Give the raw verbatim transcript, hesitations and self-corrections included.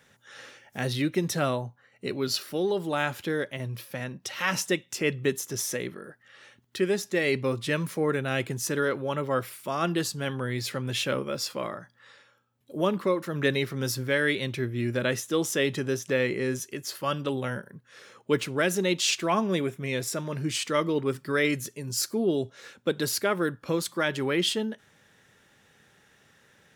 As you can tell, it was full of laughter and fantastic tidbits to savor. To this day, both Jim Ford and I consider it one of our fondest memories from the show thus far. One quote from Denny from this very interview that I still say to this day is, "It's fun to learn," which resonates strongly with me as someone who struggled with grades in school, but discovered post-graduation